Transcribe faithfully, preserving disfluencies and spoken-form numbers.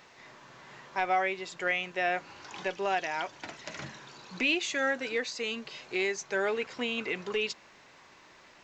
I've already just drained the, the blood out. Be sure that your sink is thoroughly cleaned and bleached.